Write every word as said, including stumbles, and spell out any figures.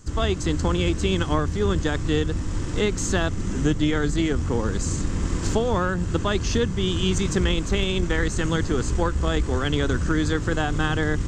Spikes in twenty eighteen are fuel injected, except the D R Z, of course. Four, the bike should be easy to maintain, very similar to a sport bike or any other cruiser for that matter.